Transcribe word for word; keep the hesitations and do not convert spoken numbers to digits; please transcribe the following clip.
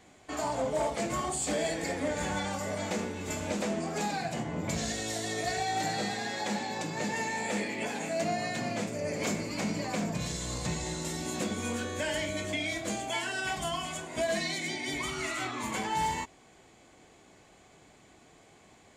Walking on shaky ground. Right. Hey, hey, yeah. Do the thing to keep a smile on the face.